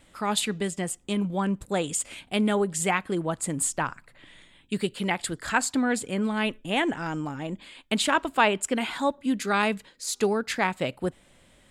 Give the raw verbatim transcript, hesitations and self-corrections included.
across your business in one place and know exactly what's in stock. You could connect with customers inline and online, and Shopify, it's going to help you drive store traffic with